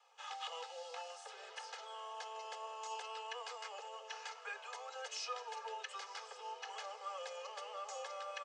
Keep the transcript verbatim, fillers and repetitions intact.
حواست بدون شب و روز